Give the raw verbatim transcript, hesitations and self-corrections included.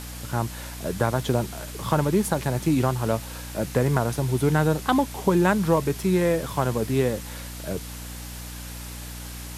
هم دعوت شدن. خانواده سلطنتی ایران حالا در این مراسم حضور ندارن، اما کلا رابطه خانواده